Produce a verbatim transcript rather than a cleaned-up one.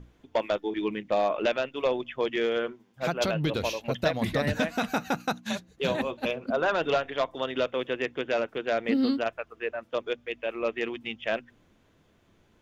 jobban megújul, mint a levendula, úgyhogy hát, hát csak büdös, hát te mondtad. Hát, jó, oké. A levendulánk is akkor van illata, hogy azért közel-közel mész mm-hmm. hozzá, tehát azért nem tudom, öt méterről azért úgy nincsen.